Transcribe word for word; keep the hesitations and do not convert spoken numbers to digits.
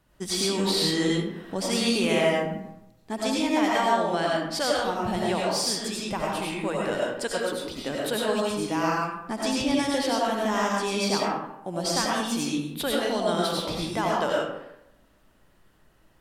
十七五十，我是一言。那今天来到我们社团朋友世纪大聚会的这个主题的最后一集啦。那今天呢，就是要跟大家揭晓我们上一集最后呢所提到的